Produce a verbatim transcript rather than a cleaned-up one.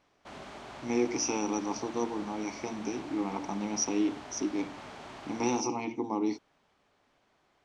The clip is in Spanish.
medio que se retrasó todo porque no había gente y bueno, las pandemias ahí, así que en vez de hacernos ir con barbijo,